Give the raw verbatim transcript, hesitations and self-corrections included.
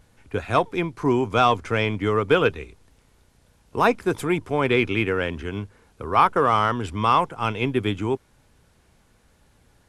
to help improve valve train durability. Like the three point eight liter engine, the rocker arms mount on individual